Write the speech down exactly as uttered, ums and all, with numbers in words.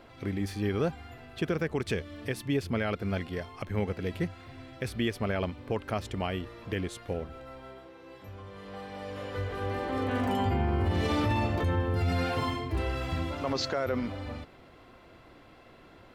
Release ചെയ്തത്. ചിത്രത്തെക്കുറിച്ച് S B S മലയാളത്തിന് നൽകിയ അഭിമുഖത്തിലേക്ക് S B S Malayalam പോഡ്കാസ്റ്റുമായി Delys Paul. നമസ്കാരം.